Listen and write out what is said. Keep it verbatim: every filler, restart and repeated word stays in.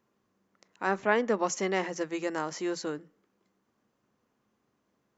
I am flying to Bosnia as a vegan now see you soon